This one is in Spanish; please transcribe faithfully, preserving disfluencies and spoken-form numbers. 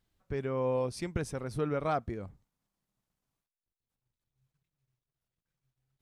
pero siempre se resuelve rápido.